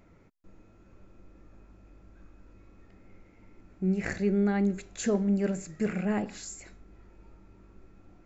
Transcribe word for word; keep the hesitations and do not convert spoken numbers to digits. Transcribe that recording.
нихрена ни в чем не разбираешься